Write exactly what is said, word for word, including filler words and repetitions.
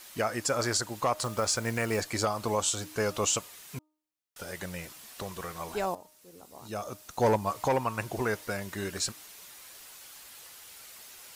Ja itse asiassa kun katson tässä, niin neljäs kisa on tulossa sitten jo tuossa, eikö niin, tunturin alle. Joo, kyllä vaan. Ja kolma, kolmannen kuljettajan kyydissä.